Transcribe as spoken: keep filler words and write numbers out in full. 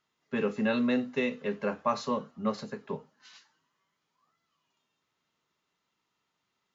pero finalmente el traspaso no se efectuó.